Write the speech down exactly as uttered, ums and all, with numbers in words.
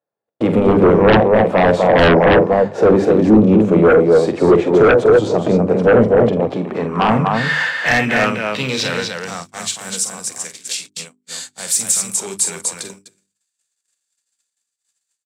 giving you the wrong advice or right service that you need for your, your situation. So that's also something that's very important to keep in mind. And um, the thing is, Aaron, uh, Manchester by Design is exactly cheap. You know, I've seen some quotes in the content